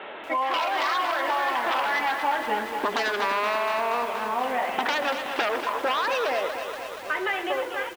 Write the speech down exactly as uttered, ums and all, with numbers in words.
All right. You guys are so quiet. I might make